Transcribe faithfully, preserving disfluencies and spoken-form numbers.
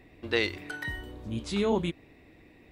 で、日曜日。